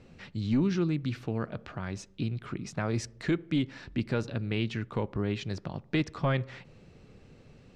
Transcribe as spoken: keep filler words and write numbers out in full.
usually before a price increase. Now, it could be because a major corporation has bought Bitcoin.